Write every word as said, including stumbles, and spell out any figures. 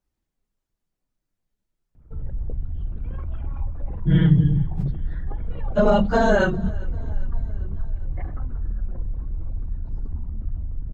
हम्म। तब आपका